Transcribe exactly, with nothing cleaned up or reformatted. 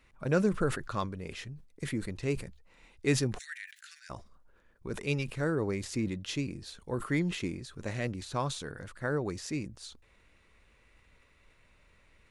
Another perfect combination, if you can take it, is imported Kummel, with any caraway seeded cheese, or cream cheese with a handy saucer of caraway seeds.